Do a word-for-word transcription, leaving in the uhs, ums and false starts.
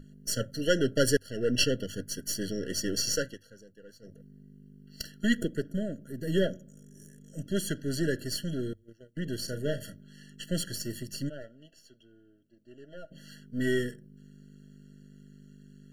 ça pourrait ne pas être un one-shot, en fait, cette saison. Et c'est aussi ça qui est très intéressant, quoi. Oui, complètement. Et d'ailleurs, on peut se poser la question de, aujourd'hui de savoir... Enfin, je pense que c'est effectivement un mix de, de, d'éléments. Mais